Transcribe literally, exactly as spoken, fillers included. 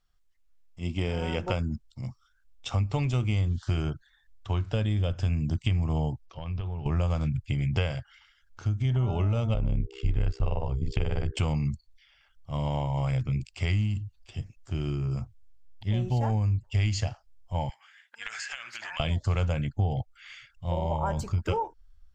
이게 아, 뭐, 약간 전통적인 그 돌다리 같은 느낌으로 언덕을 올라가는 느낌인데 그 길을 아, 올라가는 길에서 이제 좀 어 약간 게이 게, 그 게이샤? 일본 게이샤 어 이런 사람들도 많이 돌아다니고 어, 어 그다 아직도?